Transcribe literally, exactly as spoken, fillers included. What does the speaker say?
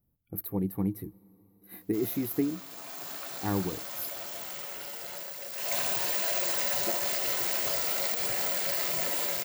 of twenty twenty-two. The issue's theme, our words.